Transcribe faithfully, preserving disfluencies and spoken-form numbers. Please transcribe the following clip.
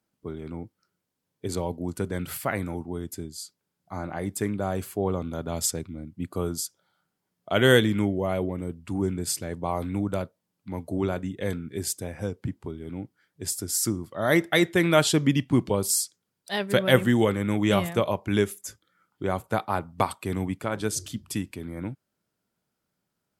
you know, it's our goal to then find out what it is. And I think that I fall under that segment because I don't really know what I want to do in this life, but I know that my goal at the end is to help people, you know, is to serve. All right, I think that should be the purpose Everybody. for everyone, you know. We have yeah. to uplift, we have to add back, you know. We can't just keep taking, you know.